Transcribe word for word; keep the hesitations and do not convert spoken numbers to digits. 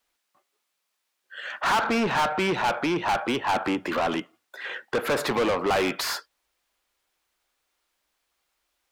Happy, happy, happy, happy, happy Diwali, the festival of lights.